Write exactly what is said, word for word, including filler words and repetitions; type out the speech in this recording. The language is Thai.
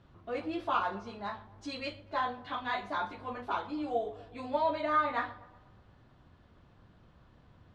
เอ้ยพี่ฝากจริงๆนะชีวิตการทำงานอีกสามสิบคนมันฝากที่อยู่อยู่โง่ไม่ได้นะ